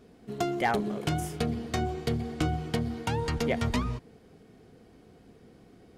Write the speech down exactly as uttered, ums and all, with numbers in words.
downloads. Yeah.